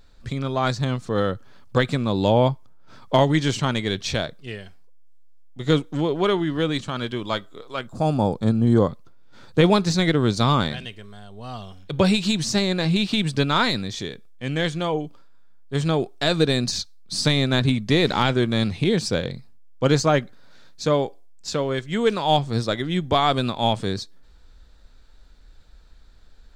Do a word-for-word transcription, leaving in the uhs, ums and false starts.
penalize him for breaking the law, or are we just trying to get a check? Yeah. Because w- what are we really trying to do? Like like Cuomo in New York. They want this nigga to resign. That nigga mad wow. But he keeps saying that he keeps denying this shit. And there's no there's no evidence saying that he did other than hearsay. But it's like, so so if you in the office, like if you Bob in the office,